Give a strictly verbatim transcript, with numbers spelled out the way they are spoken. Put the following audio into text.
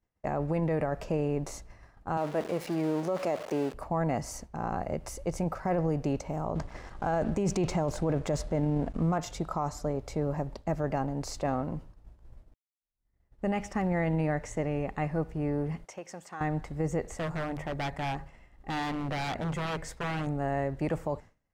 uh, windowed arcades. Uh, but if you look at the cornice, uh, it's, it's incredibly detailed. Uh, these details would have just been much too costly to have ever done in stone. The next time you're in New York City, I hope you take some time to visit Soho and Tribeca and uh, enjoy exploring the beautiful